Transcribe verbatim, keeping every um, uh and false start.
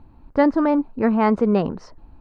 Gentlemen, your hands and names.